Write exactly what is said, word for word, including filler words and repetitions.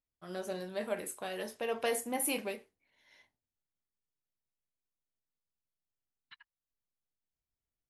No, no son los mejores cuadros, pero pues me sirve.